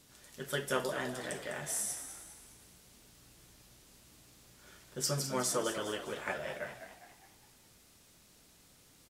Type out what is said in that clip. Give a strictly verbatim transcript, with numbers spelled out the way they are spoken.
It's like double-ended, I guess. This one's more so like a liquid highlighter.